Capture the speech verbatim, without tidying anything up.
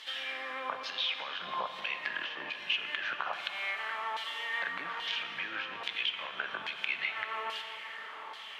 But this wasn't what made the decision so difficult. The gift of music is only the beginning.